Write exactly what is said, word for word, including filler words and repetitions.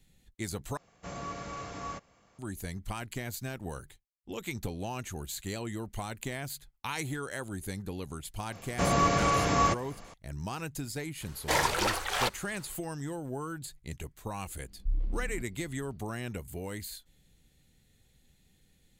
is a pro- Everything Podcast Network. Looking to launch or scale your podcast? I Hear Everything delivers podcast growth and monetization solutions that transform your words into profit. Ready to give your brand a voice?